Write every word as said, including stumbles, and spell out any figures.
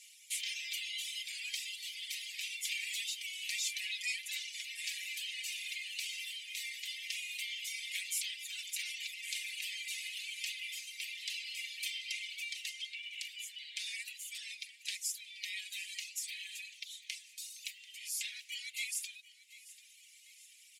Gehst du